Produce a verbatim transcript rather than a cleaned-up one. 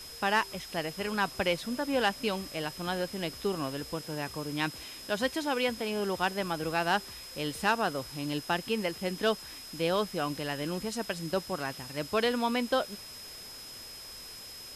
para esclarecer una presunta violación en la zona de ocio nocturno del puerto de A Coruña. Los hechos habrían tenido lugar de madrugada el sábado en el parking del centro de ocio, aunque la denuncia se presentó por la tarde. Por el momento